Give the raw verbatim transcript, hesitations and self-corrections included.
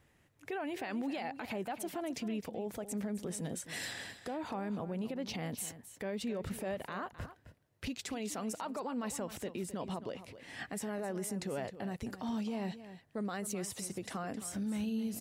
Good on you, fam. Well, yeah, okay, that's a fun activity for all Flex and Friends listeners. Go home, or when you get a chance, go to your preferred app, pick twenty songs. I've got one myself that is not public. And sometimes I listen to it and I think, oh, yeah, reminds me of specific times. Amazing.